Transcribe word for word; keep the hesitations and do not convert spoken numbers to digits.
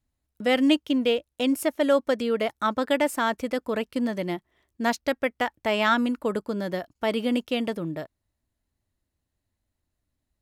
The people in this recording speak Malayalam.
വെർണിക്കിന്റെ എൻസെഫലോപ്പതിയുടെ അപകടസാധ്യത കുറയ്ക്കുന്നതിന് നഷ്ടപ്പെട്ട തയാമിൻ കൊടുക്കുന്നത് പരിഗണിക്കേണ്ടതുണ്ട്.